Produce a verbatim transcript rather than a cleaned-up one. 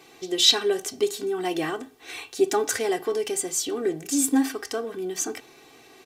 de Charlotte Béquignon-Lagarde, qui est entrée à la Cour de cassation le dix-neuf octobre mille neuf cent quatre-vingt-dix.